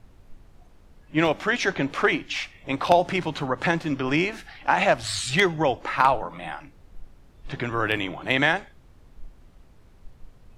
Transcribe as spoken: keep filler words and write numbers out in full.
You know, a preacher can preach and call people to repent and believe. I have zero power, man, to convert anyone. Amen?